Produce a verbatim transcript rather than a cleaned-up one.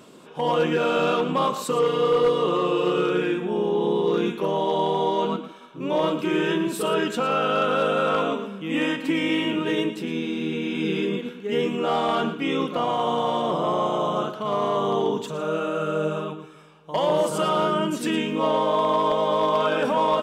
海洋墨水會乾，案卷雖長，於天連天，仍難表達透徹。我神之愛。